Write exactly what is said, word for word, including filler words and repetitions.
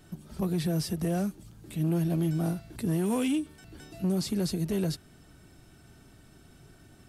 Porque aquella C T A, que no es la misma que de hoy, no así la Secretaría de la